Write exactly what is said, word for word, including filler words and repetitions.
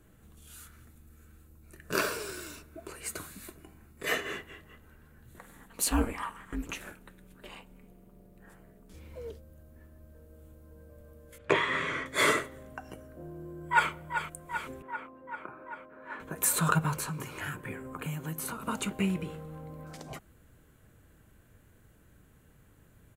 Please don't. I'm sorry, I'm a jerk, okay? Let's talk about something happier, okay? Let's talk about your baby.